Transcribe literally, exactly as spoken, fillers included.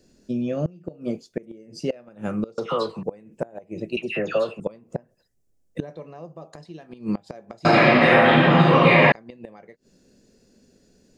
opinión y con mi experiencia manejando estos cincuenta, la X X cincuenta, la Tornado es casi la misma, o sea, básicamente cambian de marca.